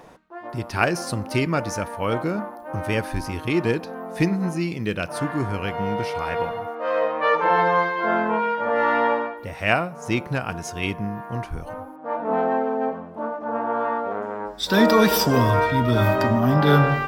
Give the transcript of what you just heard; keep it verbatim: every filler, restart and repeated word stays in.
Details zum Thema dieser Folge und wer für sie redet, finden Sie in der dazugehörigen Beschreibung. Der Herr segne alles Reden und Hören. Stellt euch vor, liebe Gemeinde,